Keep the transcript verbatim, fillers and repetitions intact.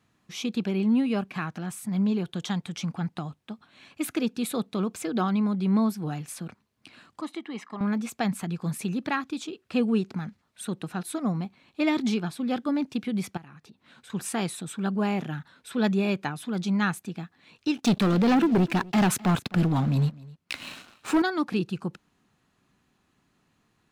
usciti per il New York Atlas nel milleottocentocinquantotto e scritti sotto lo pseudonimo di Mose Welsor. Costituiscono una dispensa di consigli pratici che Whitman, sotto falso nome, elargiva sugli argomenti più disparati, sul sesso, sulla guerra, sulla dieta, sulla ginnastica. Il titolo della rubrica era Sport per uomini. Fu un anno critico